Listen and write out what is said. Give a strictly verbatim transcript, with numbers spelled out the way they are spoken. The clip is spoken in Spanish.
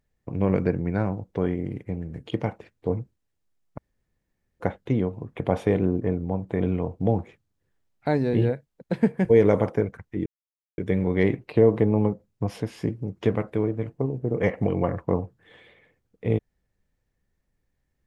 No lo he terminado. Estoy en... ¿Qué parte estoy? Castillo, porque pasé el, el monte de los monjes. Ah, ya, Y ya. voy a la parte del castillo. Yo tengo que ir. Creo que no me... No sé si en qué parte voy del juego, pero es muy bueno el juego. Eh,